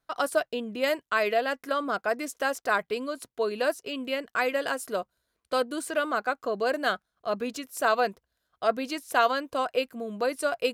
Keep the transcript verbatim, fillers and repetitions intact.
असो इंडियन आयडलांतलो म्हाका दिसता स्टार्टिंगूच पयलोच इंडियन आयडल आसलो तो दुसरो म्हाका खबर ना अभिजीत सावंत. अभिजीत सावंत हो एक मुंबयचो एक